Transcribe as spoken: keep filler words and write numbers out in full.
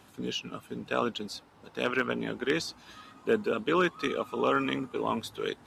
definition of intelligence, but everyone agrees that the ability of learning belongs to it.